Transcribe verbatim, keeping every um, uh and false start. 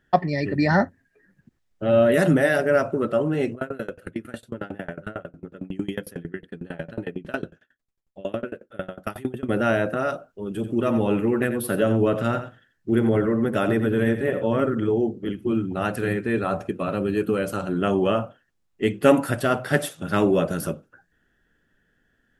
आप नहीं आई कभी यहाँ? अ, यार मैं अगर आपको बताऊं, मैं एक बार थर्टी फर्स्ट मनाने आया था, मतलब न्यू ईयर सेलिब्रेट करने आया था नैनीताल। और अ, काफी मुझे मजा आया था। और जो पूरा मॉल रोड है वो सजा हुआ था। पूरे मॉल रोड में गाने बज रहे थे और लोग बिल्कुल नाच रहे थे। रात के बारह बजे तो ऐसा हल्ला हुआ, एकदम खचाखच भरा हुआ था सब।